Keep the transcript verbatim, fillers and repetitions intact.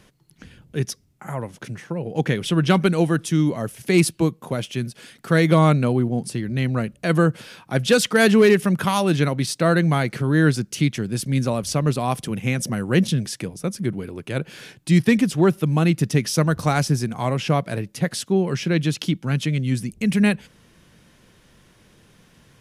It's out of control. Okay, so we're jumping over to our Facebook questions. Craigon, no, we won't say your name right ever. I've just graduated from college and I'll be starting my career as a teacher. This means I'll have summers off to enhance my wrenching skills. That's a good way to look at it. Do you think it's worth the money to take summer classes in auto shop at a tech school, or should I just keep wrenching and use the internet?